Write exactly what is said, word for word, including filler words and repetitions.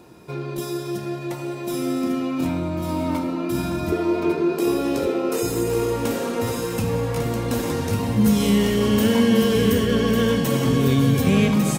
Nhớ người em